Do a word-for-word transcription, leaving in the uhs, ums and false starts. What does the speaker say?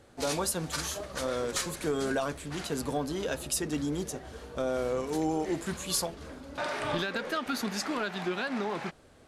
Bah moi ça me touche, euh, je trouve que la République elle se grandit à fixer des limites euh, aux, aux plus puissants. Il a adapté un peu son discours à la ville de Rennes, non? Un peu...